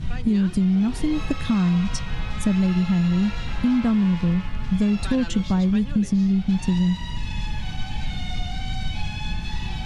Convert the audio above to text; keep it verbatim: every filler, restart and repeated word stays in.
"He will do nothing of the kind," said Lady Henry, indomitable, though tortured by weakness and rheumatism.